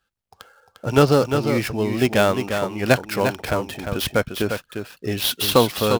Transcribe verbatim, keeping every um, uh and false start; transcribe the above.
Another, Another unusual ligand, ligand from the electron counting perspective, perspective is sulfur